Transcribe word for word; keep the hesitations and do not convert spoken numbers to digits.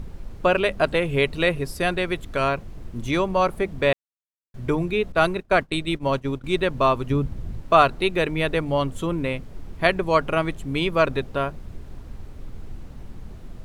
ਉੱਪਰਲੇ ਅਤੇ ਹੇਠਲੇ ਹਿੱਸਿਆਂ ਦੇ ਵਿਚਕਾਰ ਜਿਓਮੌਰਫਿਕ ਬੈਰੀਅਰ ਡੂੰਘੀ ਤੰਗ ਘਾਟੀ ਦੀ ਮੌਜੂਦਗੀ ਦੇ ਬਾਵਜੂਦ ਭਾਰਤੀ ਗਰਮੀਆਂ ਦੇ ਮੌਨਸੂਨ ਨੇ ਹੈੱਡਵਾਟਰਾਂ ਵਿੱਚ ਮੀਂਹ ਵਰ ਦਿੱਤਾ।